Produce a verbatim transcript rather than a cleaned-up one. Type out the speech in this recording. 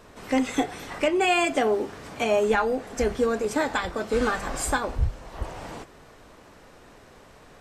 咁咁咧就誒、呃、有就叫我哋出去大角咀碼頭收。